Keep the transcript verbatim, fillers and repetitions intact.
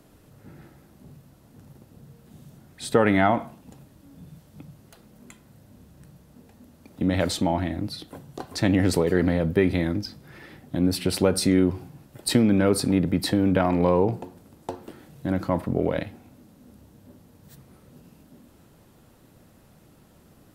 Starting out, you may have small hands. Ten years later, you may have big hands. And this just lets you tune the notes that need to be tuned down low in a comfortable way.